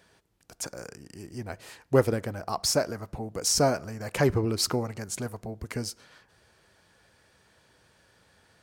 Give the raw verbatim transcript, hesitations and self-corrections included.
uh, you know, whether they're going to upset Liverpool, but certainly they're capable of scoring against Liverpool because